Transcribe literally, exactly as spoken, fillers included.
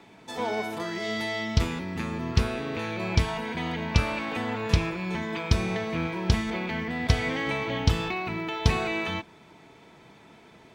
for free.